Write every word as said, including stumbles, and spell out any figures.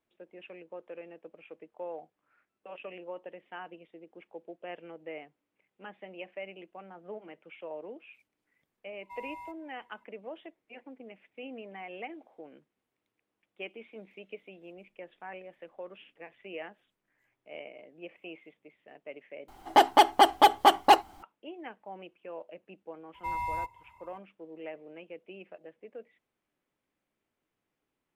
ότι όσο λιγότερο είναι το προσωπικό, τόσο λιγότερες άδειες ειδικού σκοπού παίρνονται. Μας ενδιαφέρει λοιπόν να δούμε τους όρους. Ε, τρίτον, ακριβώς επειδή έχουν την ευθύνη να ελέγχουν και τις συνθήκες υγιεινής και ασφάλειας σε χώρους εργασίας, ε, διευθύνσεις της ε, περιφέρειας. Είναι ακόμη πιο επίπονο όσον αφορά τους χρόνους που δουλεύουν, γιατί φανταστείτε ότι